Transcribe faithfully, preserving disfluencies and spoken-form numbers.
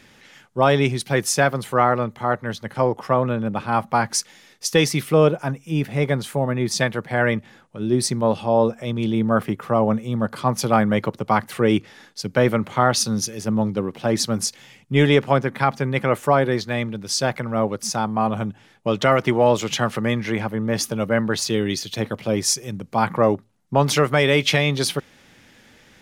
Riley, who's played sevens for Ireland, partners Nicole Cronin in the half-backs. Stacey Flood and Eve Higgins form a new centre pairing, while Lucy Mulhall, Amy Lee Murphy-Crowe and Emer Considine make up the back three. So Bevan Parsons is among the replacements. Newly appointed captain Nicola Friday is named in the second row with Sam Monaghan, while Dorothy Walls returned from injury, having missed the November series, to take her place in the back row. Munster have made eight changes for